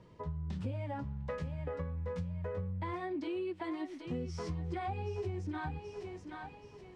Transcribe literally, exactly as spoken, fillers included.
Get up, get up, and even if this day is not